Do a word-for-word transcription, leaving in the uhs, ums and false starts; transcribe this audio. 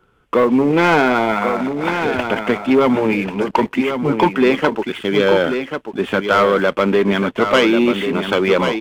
con una, con una perspectiva muy muy, compli muy compleja, porque se había desatado la pandemia en nuestro país y no sabíamos